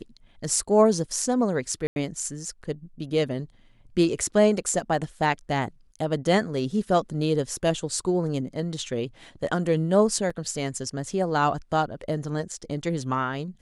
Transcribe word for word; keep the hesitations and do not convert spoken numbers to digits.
and scores of similar experiences could be given, be explained except by the fact that, evidently, he felt the need of special schooling in industry, that under no circumstances must he allow a thought of indolence to enter his mind,